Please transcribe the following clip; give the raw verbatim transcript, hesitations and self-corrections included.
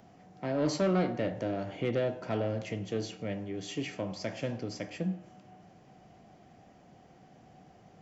I also like that the header color changes when you switch from section to section.